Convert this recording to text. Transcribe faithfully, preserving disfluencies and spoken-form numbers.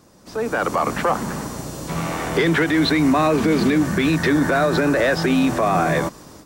Say that about a truck. Introducing Mazda's new B two thousand S E five.